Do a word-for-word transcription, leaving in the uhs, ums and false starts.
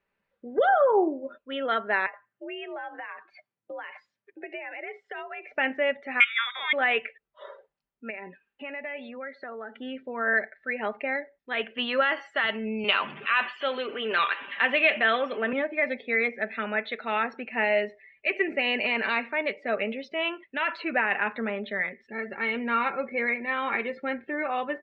Whoa! We love that. We love that. Bless. But damn, it is so expensive to have, like, man, Canada, you are so lucky for free healthcare. Like, the U S said no, absolutely not. As I get bills, let me know if you guys are curious of how much it costs, because it's insane, and I find it so interesting. Not too bad after my insurance. Guys, I am not okay right now. I just went through all this